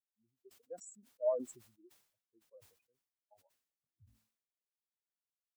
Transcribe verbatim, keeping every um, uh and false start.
Merci d'avoir vu cette vidéo. On se retrouve pour la prochaine. Au revoir.